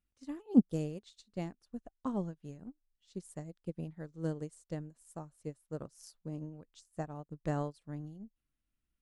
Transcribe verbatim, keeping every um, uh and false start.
"Did I engage to dance with all of you?" she said, giving her lily stem the sauciest little swing which set all the bells ringing.